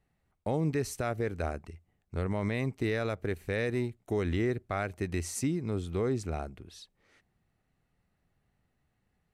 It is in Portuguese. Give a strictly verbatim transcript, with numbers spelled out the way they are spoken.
Onde está a verdade? Normalmente ela prefere colher parte de si nos dois lados.